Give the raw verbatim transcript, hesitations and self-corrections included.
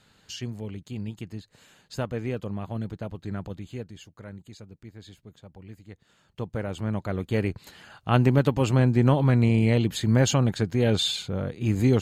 Συμβολική νίκη της στα πεδία των μαχών έπειτα από την αποτυχία της ουκρανικής αντεπίθεσης που εξαπολύθηκε το περασμένο καλοκαίρι. Αντιμέτωπος με εντυνόμενη έλλειψη μέσων εξαιτίας ιδίως